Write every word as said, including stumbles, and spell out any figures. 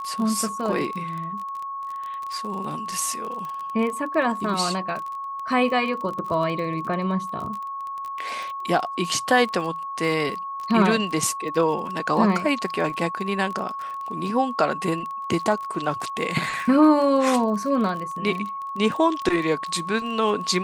そう、すっごい、ね、そうなんですよ。え、さくらさんはなんか海外旅行とかはいろいろ行かれました？いや、行きたいと思っているんですけど、はい、なんか若い時は逆になんか日本から出、出たくなくておー、そうなんですね。日本というよりは自分の地